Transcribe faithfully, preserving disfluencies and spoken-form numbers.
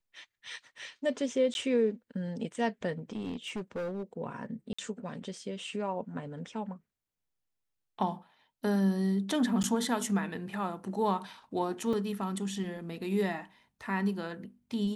那这些去，嗯，你在本地去博物馆、艺术馆这些需要买门票吗？哦，嗯，正常说是要去买门票的，不过我住的地方就是每个月它那个第